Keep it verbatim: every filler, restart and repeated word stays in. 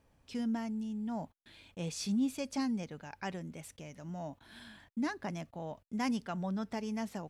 きゅうまんにんの、えー、老舗チャンネルがあるんですけれども、なんかねこう何か物足りなさを